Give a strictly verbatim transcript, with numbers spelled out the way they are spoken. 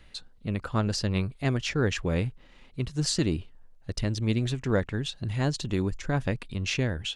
in a condescending, amateurish way, into the city, attends meetings of directors, and has to do with traffic in shares.